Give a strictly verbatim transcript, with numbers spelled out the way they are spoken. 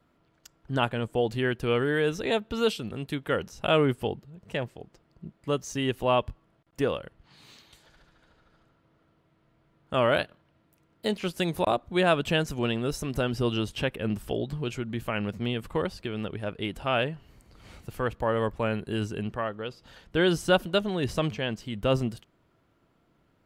Not going to fold here to a re-raise. I have position and two cards. How do we fold? Can't fold. Let's see if flop dealer. All right. Interesting flop. We have a chance of winning this. Sometimes he'll just check and fold, which would be fine with me, of course, given that we have eight high. The first part of our plan is in progress. There is def definitely some chance he doesn't